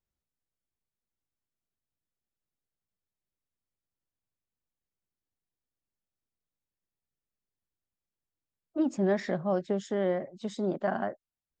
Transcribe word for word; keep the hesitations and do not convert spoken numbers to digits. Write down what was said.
疫情的时候，就是就是你的